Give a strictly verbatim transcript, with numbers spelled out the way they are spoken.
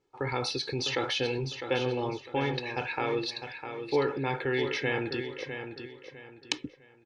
Opera House's construction, Bennelong Point had housed Fort Macquarie Tram Depot.